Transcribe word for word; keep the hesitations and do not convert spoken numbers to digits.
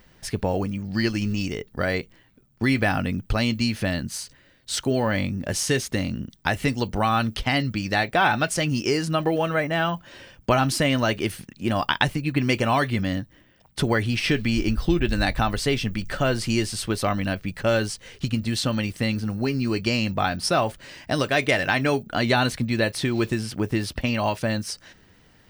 basketball when you really need it, right? Rebounding, playing defense, scoring, assisting. I think LeBron can be that guy. I'm not saying he is number one right now, but I'm saying, like, if, you know, I think you can make an argument to where he should be included in that conversation because he is a Swiss Army knife, because he can do so many things and win you a game by himself. And look, I get it. I know Giannis can do that too with his with his paint offense.